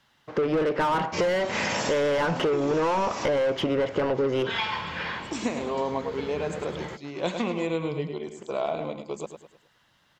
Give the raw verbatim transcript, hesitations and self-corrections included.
io le carte e anche uno e ci divertiamo così. Oh, ma quella era strategia, non erano regole strane, ma di cosa